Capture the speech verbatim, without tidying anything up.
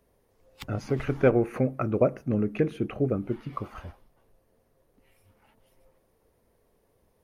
Un secrétaire au fond à droite dans lequel se trouve un petit coffret.